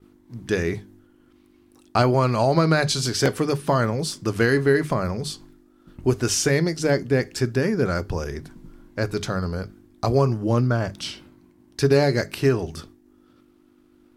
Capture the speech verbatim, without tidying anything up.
day. I won all my matches except for the finals, the very, very finals, with the same exact deck today that I played at the tournament. I won one match. Today I got killed.